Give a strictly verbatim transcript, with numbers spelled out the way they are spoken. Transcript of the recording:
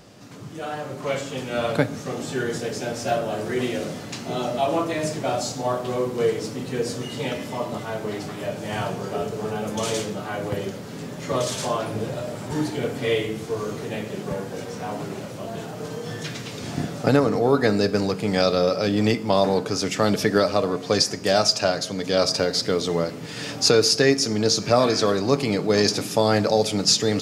Yeah, I have a question uh, okay. from SiriusXM Satellite Radio. Uh, I want to ask about smart roadways because we can't fund the highways we have now. We're about to run out of money in the highway trust fund. Uh, who's going to pay for connected roadways? How are we going to fund it? I know in Oregon they've been looking at a, a unique model because they're trying to figure out how to replace the gas tax when the gas tax goes away. So states and municipalities are already looking at ways to find alternate streams